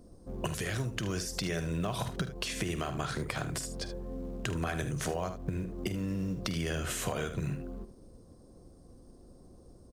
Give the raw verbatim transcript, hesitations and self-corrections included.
Und während du es dir noch bequemer machen kannst, du meinen Worten in dir folgen.